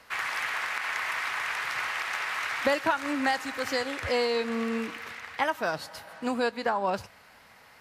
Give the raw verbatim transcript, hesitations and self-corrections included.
Velkommen, Matti Boiselle. Øhm, allerførst, nu hørte vi dig jo også